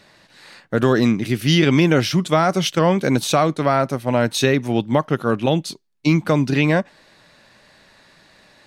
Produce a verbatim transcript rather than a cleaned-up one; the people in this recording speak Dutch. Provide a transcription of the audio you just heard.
Waardoor in rivieren minder zoet water stroomt en het zoute water vanuit zee bijvoorbeeld makkelijker het land in kan dringen.